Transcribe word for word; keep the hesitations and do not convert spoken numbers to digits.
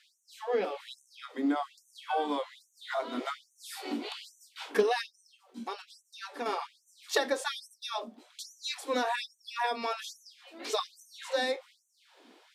For real. Let me know. All of got the nuts. Collab on the dot com. Check us out, yo. When I have, I have them on the show. So, say.